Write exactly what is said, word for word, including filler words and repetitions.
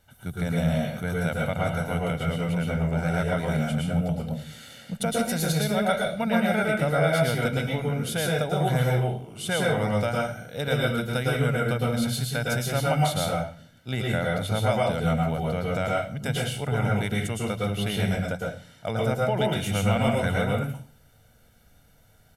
kykenee, kykenee parhaiten hoitoa, se on usein vähän jakolinjainen ja muuta. Mutta itse asiassa teillä on aika monia radikaaleja asioita, niin kuin se, että urheiluseuroilta edellytetään junioritoiminnassa sitä, että se ei saa maksaa liikaa, jotta saa valtion apua. Miten urheiluliitot suhtautuu siihen, että aletaan politisoimaan urheilua?